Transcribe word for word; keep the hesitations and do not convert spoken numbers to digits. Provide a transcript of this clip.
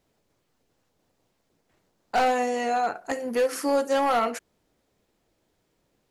哎呀，哎，你别说，今天晚上